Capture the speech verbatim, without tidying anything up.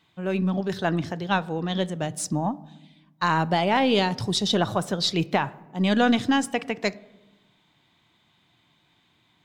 לא יגמרו בכלל מחדירה, והוא אומר את זה בעצמו. הבעיה היא התחושה של החוסר שליטה. אני עוד לא נכנס, טק טק טק.